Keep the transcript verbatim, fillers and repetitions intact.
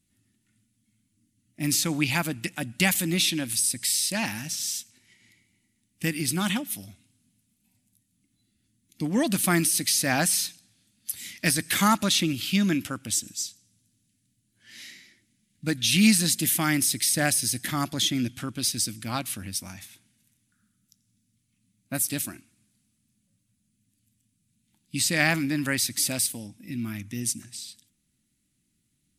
And so we have a, a definition of success that is not helpful. The world defines success as accomplishing human purposes. But Jesus defines success as accomplishing the purposes of God for his life. That's different. You say, I haven't been very successful in my business.